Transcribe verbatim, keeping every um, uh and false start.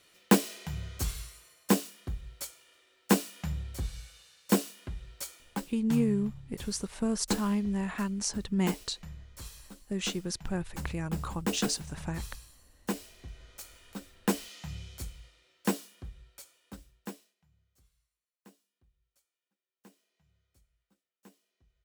He knew it was the first time their hands had met, though she was perfectly unconscious of the fact.